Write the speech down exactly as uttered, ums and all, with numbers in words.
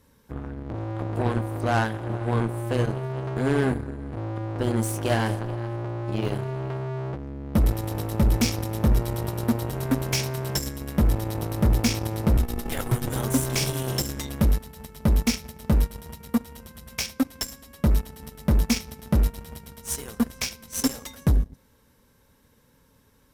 I wanna fly, I wanna feel it, mm, up in the sky, yeah.